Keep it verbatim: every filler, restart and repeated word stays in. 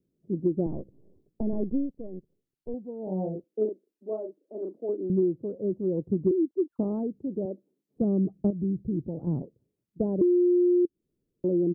messages out. And I do think overall it was an important move for Israel to do, to try to get some of these people out. That is really important.